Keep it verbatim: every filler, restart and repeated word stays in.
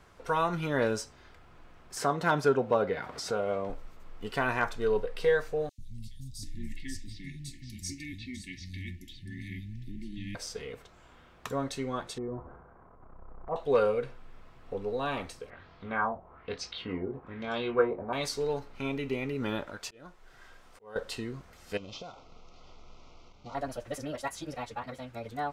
The problem here is sometimes it'll bug out, so you kind of have to be a little bit careful. Saved. You're going to want to upload, hold the line to there. Now it's queued, and now you wait a nice little handy dandy minute or two for it to finish up. Well, I've done this with This Is Me, which that's sheet music I actually got and everything. Very good to know.